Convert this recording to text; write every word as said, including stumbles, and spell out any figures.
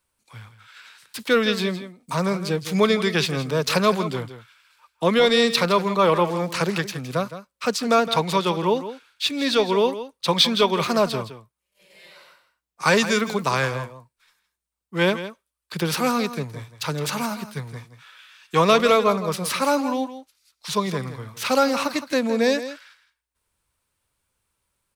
거예요. 특별히 지금 많은 이제 부모님들 계시는데 자녀분들, 엄연히 자녀분과 여러분은 다른 객체입니다. 하지만 정서적으로, 심리적으로, 정신적으로 하나죠. 아이들은 곧 나예요. 왜? 그들을 사랑하기 때문에, 자녀를 사랑하기 때문에. 연합이라고 하는 것은 사랑으로 구성이 되는 거예요. 사랑을 하기 때문에